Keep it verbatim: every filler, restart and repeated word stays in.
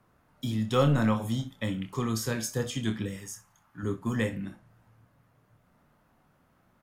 Ils donnent alors vie à une colossale statue de glaise, le golem.